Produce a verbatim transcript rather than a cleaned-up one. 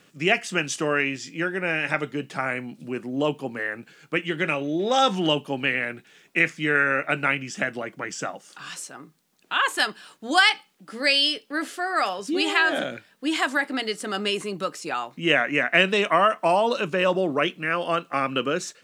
The X-Men stories, you're going to have a good time with Local Man, but you're going to love Local Man if you're a nineties head like myself. Awesome. Awesome. What great referrals. Yeah. We have we have recommended some amazing books, y'all. Yeah, yeah. And they are all available right now on Omnibus.